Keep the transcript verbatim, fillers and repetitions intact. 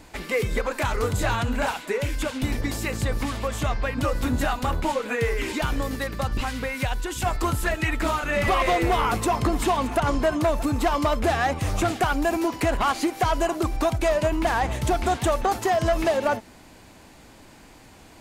আবার কারো চান রাতে সব নির্বিশেষে ঘুরবো সবাই নতুন জামা পরে আনন্দের বাদ ভাঙবে আজ সকল শ্রেণীর ঘরে বাবা মা যখন সন্তানদের নতুন জামা দেয় সন্তানদের মুখের হাসি তাদের দুঃখ কেড়ে নেয় ছোট ছোট ছেলে মেয়েরা